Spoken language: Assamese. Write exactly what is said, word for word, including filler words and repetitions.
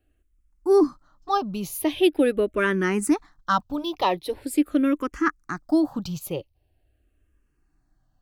উহ, মই বিশ্বাসেই কৰিব পৰা নাই যে আপুনি কাৰ্যসূচীখনৰ কথা আকৌ সুধিছে।